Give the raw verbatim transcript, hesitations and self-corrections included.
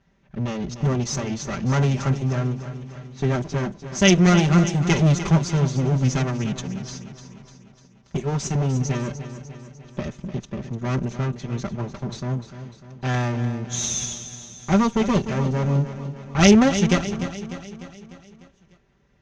And then it's normally saves like money hunting them, so you have to save money hunting, getting these consoles in all these other regions. It also means that it's better for, it's better for the environment as well, because you use that one console. And I thought it was pretty good, and um, I managed to get